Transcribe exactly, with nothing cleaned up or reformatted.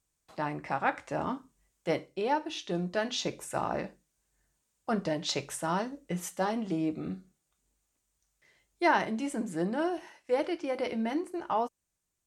Dein Charakter, denn er bestimmt dein Schicksal. Und dein Schicksal ist dein Leben. Ja, in diesem Sinne, werde dir der immensen Aus